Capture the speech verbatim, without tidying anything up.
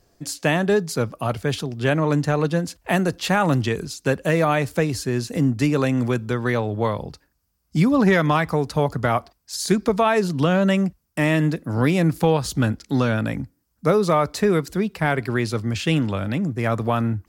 standards of artificial general intelligence, and the challenges that A I faces in dealing with the real world. You will hear Michael talk about supervised learning and reinforcement learning. Those are two of three categories of machine learning, the other one